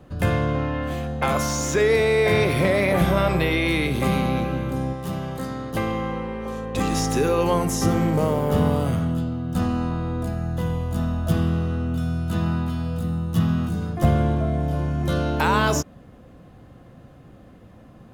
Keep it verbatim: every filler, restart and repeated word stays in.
I say, hey honey, do you still want some more? I